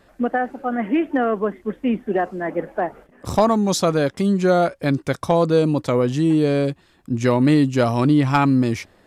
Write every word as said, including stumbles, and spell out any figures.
متاسفانه هیچ نوع بازپرسی صورت نگرفته. خانم مصدق، اینجا انتقاد متوجه جامعه جهانی هم میشه.